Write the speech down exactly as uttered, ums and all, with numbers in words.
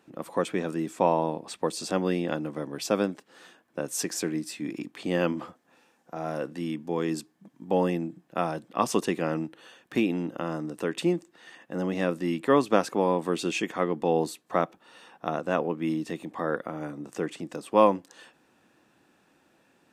Of course, we have the Fall Sports Assembly on November seventh. That's six thirty to eight p.m. Uh, the boys bowling uh, also take on Peyton on the thirteenth. And then we have the girls basketball versus Chicago Bulls prep. Uh, that will be taking part on the thirteenth as well.